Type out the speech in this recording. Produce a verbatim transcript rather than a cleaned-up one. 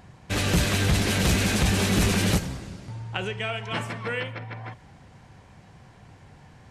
How's it going, Glastonbury?